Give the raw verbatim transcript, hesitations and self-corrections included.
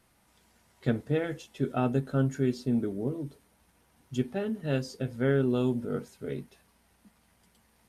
Compared to other countries in the world, Japan has a very low birth rate.